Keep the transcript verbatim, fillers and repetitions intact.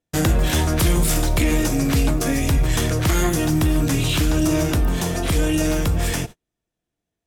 Don't forget me, babe. I remember your love, your love.